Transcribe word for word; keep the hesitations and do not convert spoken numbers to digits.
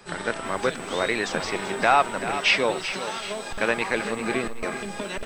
Когда-то мы об этом говорили совсем недавно, причем, когда Михаэль фон Грюнинген